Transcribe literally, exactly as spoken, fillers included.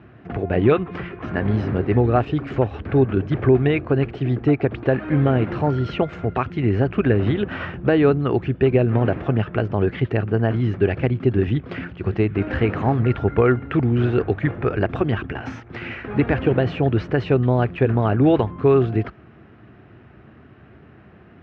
Pour Bayonne, dynamisme démographique, fort taux de diplômés, connectivité, capital humain et transition font partie des atouts de la ville. Bayonne occupe également la première place dans le critère d'analyse de la qualité de vie. Du côté des très grandes métropoles, Toulouse occupe la première place. Des perturbations de stationnement actuellement à Lourdes en cause des